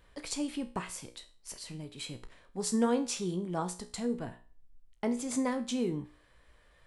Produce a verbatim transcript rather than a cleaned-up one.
Octavia Bassett, said her ladyship, was nineteen last October, and it is now June.